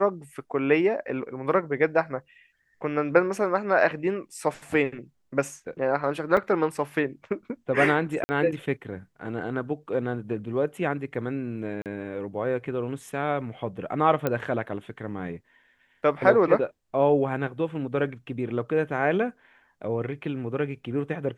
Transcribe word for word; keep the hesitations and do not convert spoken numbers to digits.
في الكليه، المدرج بجد احنا كنا نبان مثلا ان احنا اخدين صفين بس، يعني احنا مش واخدين اكتر من صفين. طب انا عندي انا عندي فكره. انا انا بك انا د- دلوقتي عندي كمان آه، رباعيه كده ولا نص ساعه محاضره. انا اعرف ادخلك على فكره معايا. طب فلو حلو ده. كده اه وهناخدوها في المدرج الكبير، لو كده تعالى اوريك المدرج الكبير وتحضر